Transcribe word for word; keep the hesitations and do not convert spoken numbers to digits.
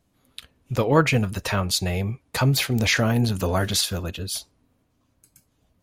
The origin of the town's name comes from the shrines of the largest villages.